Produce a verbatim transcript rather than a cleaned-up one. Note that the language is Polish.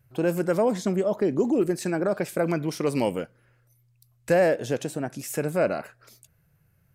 które wydawało się, że mówi, ok, Google, więc się nagrał jakiś fragment dłuższy rozmowy. Te rzeczy są na jakichś serwerach.